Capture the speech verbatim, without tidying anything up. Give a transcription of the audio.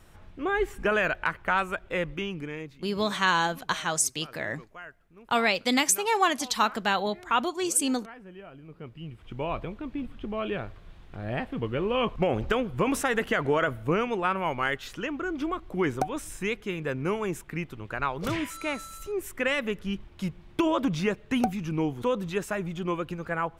Mas, galera, a casa é bem grande. We will have a house speaker. All right, the next thing I wanted to talk about will probably seem a... ali, ó, ali no campinho de futebol, tem um campinho de futebol ali, ó. Ah, é, filho, o bagulho é louco. Bom, então vamos sair daqui agora, vamos lá no Walmart. Lembrando de uma coisa, você que ainda não é inscrito no canal, não esquece, se inscreve aqui, que todo dia tem vídeo novo. Todo dia sai vídeo novo aqui no canal.